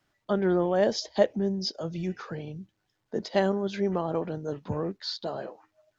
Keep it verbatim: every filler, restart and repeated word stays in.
Under the last hetmans of Ukraine, the town was remodeled in the Baroque style.